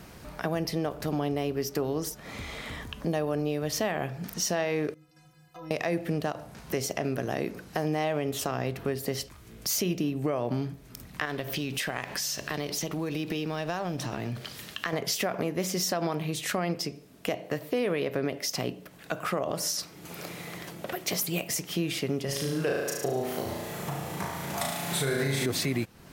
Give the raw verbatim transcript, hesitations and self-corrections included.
I went and knocked on my neighbours' doors. No one knew a Sarah. So I opened up this envelope, and there inside was this C D ROM and a few tracks, and it said, "Will you be my Valentine?" And it struck me, this is someone who's trying to get the theory of a mixtape across, but just the execution just looked awful. So are these your C D